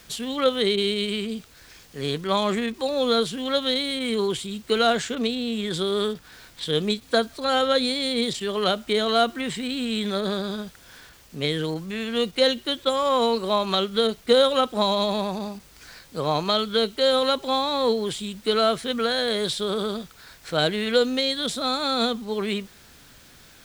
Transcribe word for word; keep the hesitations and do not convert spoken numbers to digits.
soulevés, les blancs jupons à soulever, aussi que la chemise, se mit à travailler sur la pierre la plus fine. Mais au bout de quelque temps, grand mal de cœur la prend, grand mal de cœur la prend, aussi que la faiblesse, fallut le médecin pour lui